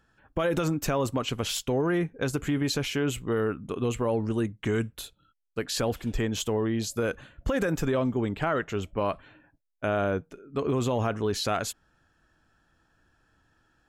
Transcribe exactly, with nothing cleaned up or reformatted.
but it doesn't tell as much of a story as the previous issues, where th- those were all really good, like self-contained stories that played into the ongoing characters, but uh, th- those all had really satisfying.